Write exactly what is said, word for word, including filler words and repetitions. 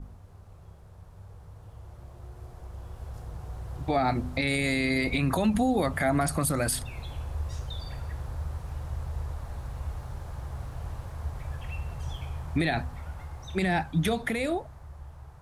Buah, eh, ¿en compu o acá más consolas? Mira, mira, yo creo